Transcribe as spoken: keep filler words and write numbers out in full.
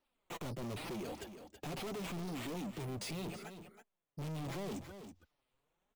Up on the field. That's what is you vape in team. When you vape,